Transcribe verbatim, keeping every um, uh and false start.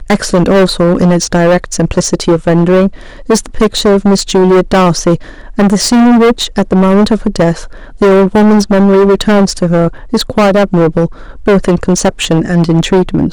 Excellent also in its direct simplicity of rendering is the picture of Miss Juliet Darcy, and the scene in which, at the moment of her death, the old woman's memory returns to her is quite admirable, both in conception and in treatment.